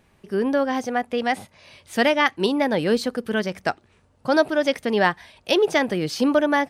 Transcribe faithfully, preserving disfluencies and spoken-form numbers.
運動が始まっています。それがみんなの良い食プロジェクト。このプロジェクトにはエミちゃんというシンボルマー